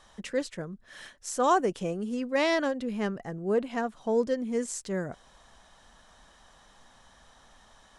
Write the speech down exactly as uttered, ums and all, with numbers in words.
Tristram saw the king, he ran unto him and would have holden his stirrup.